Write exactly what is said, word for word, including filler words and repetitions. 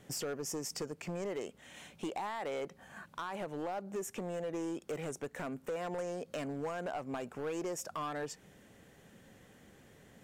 services to the community. He added, "I have loved this community. It has become family and one of my greatest honors."